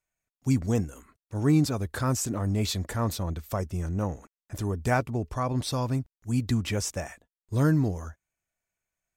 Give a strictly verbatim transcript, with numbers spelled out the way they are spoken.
We win them. Marines are the constant our nation counts on to fight the unknown. And through adaptable problem solving, we do just that. Learn more